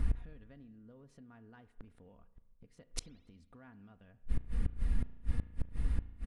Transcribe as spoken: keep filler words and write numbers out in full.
heard of any Lois in my life before, except Timothy's grandmother.